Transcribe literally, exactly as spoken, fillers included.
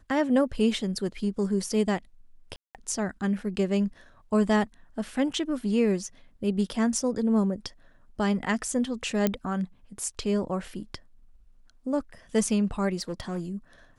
I have no patience with people who say that cats are unforgiving or that a friendship of years may be cancelled in a moment by an accidental tread on its tail or feet. Look, the same parties will tell you,